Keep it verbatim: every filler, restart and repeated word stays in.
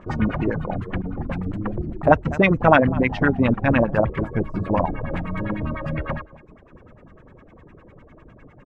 in the vehicle. At the same time, make sure the antenna adapter fits as well.